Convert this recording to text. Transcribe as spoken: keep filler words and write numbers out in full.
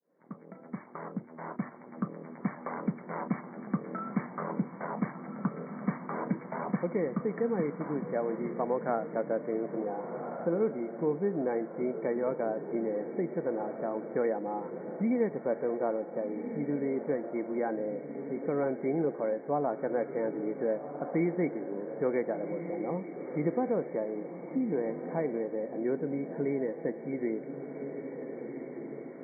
ဟုတ်ကဲ့စိတ်ထဲမှာရေးထုခုဆရာဝန်ကြီးပါမောက္ခဒေါက်တာတင်ဦးခင်ဗျာကျွန်တော်တို့ဒီ ကိုဗစ် ၁၉ ကပ်ရောဂါကြီးနဲ့စိတ်ဆက်သနာအကြောင်းပြောရမှာပြီးခဲ့တဲ့တစ်ပတ်တုန်းကတော့ဆရာကြီးပြည်သူတွေအတွက်ကြေပူရနဲ့ဒီ quarantine လို့ခေါ်တဲ့သွားလာကန့်သတ်ခံရသူတွေအတွက်အသေးစိတ်တွေကိုပြောခဲ့ကြတယ်ပေါ့ဆရာနော်ဒီတစ်ပတ်တော့ဆရာကြီးကြီးလွယ်ခိုက်လွယ်တဲ့အမျိုးသမီးကလေးနဲ့ဆက်ကြီးတွေ